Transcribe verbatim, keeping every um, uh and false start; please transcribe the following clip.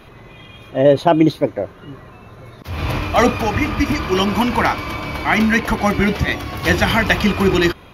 Sub inspector. আৰু Covid বিধি উলংঘন কৰা আইন ৰক্ষকৰ বিৰুদ্ধে এজাহাৰ দাখিল কৰিবলৈ